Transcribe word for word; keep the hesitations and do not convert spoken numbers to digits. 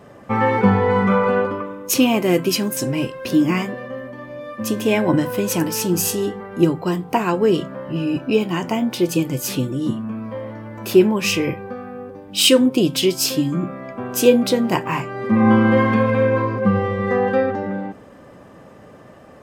亲爱的弟兄姊妹平安，今天我们分享的信息有关大卫与约拿单之间的情谊，题目是兄弟之情，坚贞的爱。